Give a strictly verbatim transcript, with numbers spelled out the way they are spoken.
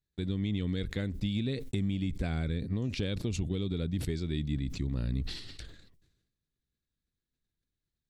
predominio mercantile e militare, non certo su quello della difesa dei diritti umani.